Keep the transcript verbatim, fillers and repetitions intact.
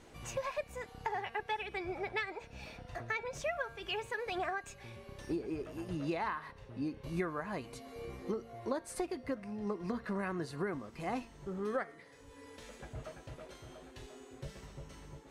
Two heads uh, are better than none. I'm sure we'll figure something out. Y yeah, y you're right. L let's take a good l look around this room, okay? Right.